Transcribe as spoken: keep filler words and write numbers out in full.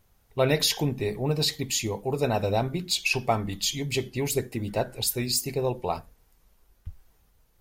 L'annex conté una descripció ordenada d'àmbits, subàmbits i objectius d'activitat estadística del Pla.